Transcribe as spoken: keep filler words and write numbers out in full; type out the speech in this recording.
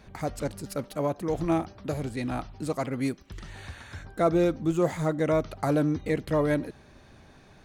حصرت صبصبات لوخنا دحر زينا زقرب እዩ ካብ ብዙሕ ሃገራት ዓለም ኤርትራውያን